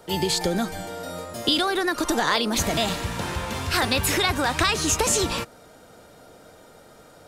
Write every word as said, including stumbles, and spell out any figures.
いいでしたな。いろいろなことがありましたね。破滅フラグは回避したし